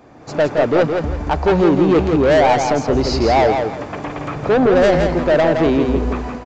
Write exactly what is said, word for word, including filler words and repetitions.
Espectador, a correria que é a ação policial. Como é recuperar um veículo?